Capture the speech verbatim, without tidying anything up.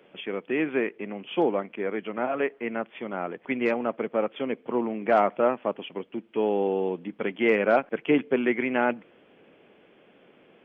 maceratese e non solo, anche regionale e nazionale. Quindi è una preparazione prolungata, fatta soprattutto di preghiera, perché il pellegrinaggio